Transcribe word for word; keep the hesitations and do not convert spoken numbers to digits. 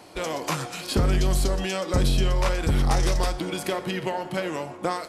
Shawty gon' serve me up like she a waiter. I got my dudes, got people on payroll. Not